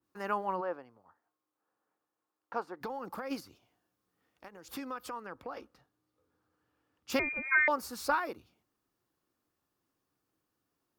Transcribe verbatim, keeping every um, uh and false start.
and they don't want to live anymore. Because they're going crazy. And there's too much on their plate. Change in society.